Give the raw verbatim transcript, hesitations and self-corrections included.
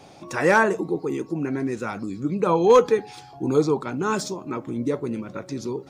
tayari uko kwenye kumi na nane za adui. Muda wote unaweza ukanaswa na kuingia kwenye matatizo